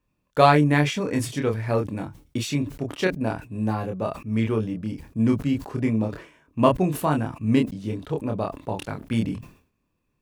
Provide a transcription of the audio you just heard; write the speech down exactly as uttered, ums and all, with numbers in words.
ꯀꯥꯏ national institute of ꯍꯦꯜꯊꯅ ꯏꯁꯤꯡ ꯄꯨꯛꯆꯠꯅ ꯅꯥꯔꯕ ꯃꯤꯔꯣꯜꯂꯤꯕꯤ ꯅꯨꯄꯤ ꯈꯨꯗꯤꯡꯃꯛ ꯃꯄꯨꯡ ꯐꯥꯅ ꯃꯤꯠ ꯌꯦꯡꯊꯣꯛꯅꯕ ꯄꯥꯎꯇꯥꯛ ꯄꯤꯔꯤ꯫